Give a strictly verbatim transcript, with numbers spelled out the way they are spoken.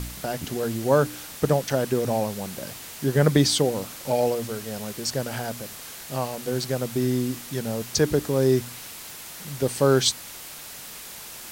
back to where you were, but don't try to do it all in one day. You're going to be sore all over again. Like, it's going to happen. Um, there's going to be, you know, typically the first